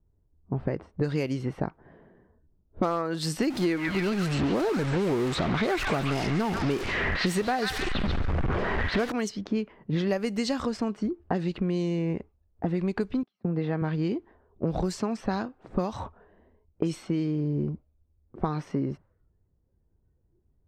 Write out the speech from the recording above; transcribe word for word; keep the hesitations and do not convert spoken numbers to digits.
en fait, de réaliser ça. Enfin, je sais qu'il y a beaucoup de gens qui se disent ouais, mais bon, euh, c'est un mariage quoi. Mais non, mais je sais pas, je, je sais pas comment expliquer. Je l'avais déjà ressenti avec mes, avec mes copines qui sont déjà mariées. On ressent ça fort et c'est, enfin c'est,